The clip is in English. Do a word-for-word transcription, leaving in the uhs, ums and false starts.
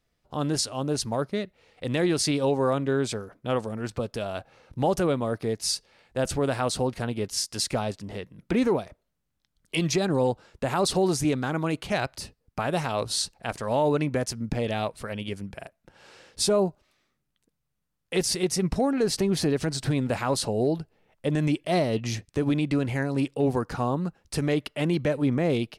on this on this market, and there you'll see over-unders, or not over-unders, but uh, multi-way markets. That's where the household kind of gets disguised and hidden. But either way, in general, the household is the amount of money kept by the house after all winning bets have been paid out for any given bet. So it's it's important to distinguish the difference between the household and then the edge that we need to inherently overcome to make any bet we make